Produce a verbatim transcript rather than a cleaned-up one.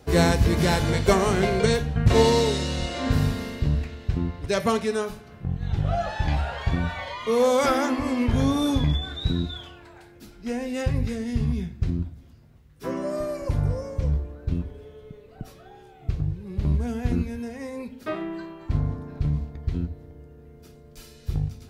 God, you got me going, but oh, is that funky enough? Oh, I'm ooh, yeah, yeah, yeah, yeah.